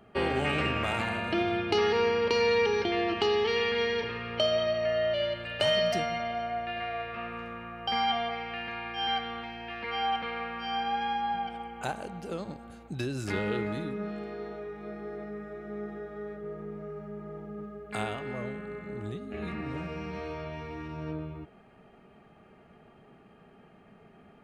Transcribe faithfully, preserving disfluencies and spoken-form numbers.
I don't deserve you. I'm only human.